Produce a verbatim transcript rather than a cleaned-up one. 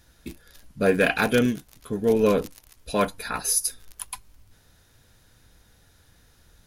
by the Adam Carolla podcast.